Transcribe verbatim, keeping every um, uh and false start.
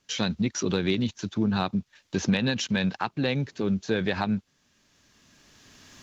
Deutschland nichts oder wenig zu tun haben, das Management ablenkt. Und äh, wir haben